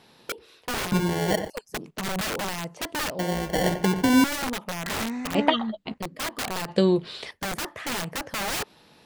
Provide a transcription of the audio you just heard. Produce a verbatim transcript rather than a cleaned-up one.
Sử dụng toàn bộ là chất liệu từ thiên nhiên hoặc là À. tái tạo lại từ các, gọi là, từ từ rác thải các thứ.